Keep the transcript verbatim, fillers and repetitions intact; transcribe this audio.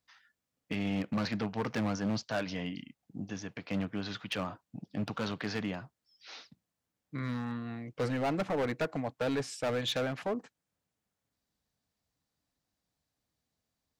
Eh, más que todo por temas de nostalgia y desde pequeño que los escuchaba. En tu caso, ¿qué sería? Mm, pues mi banda favorita como tal es Avenged Sevenfold.